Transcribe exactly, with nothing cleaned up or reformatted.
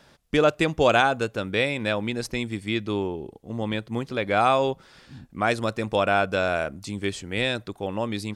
pela temporada também, né? O Minas tem vivido um momento muito legal, mais uma temporada de investimento, com nomes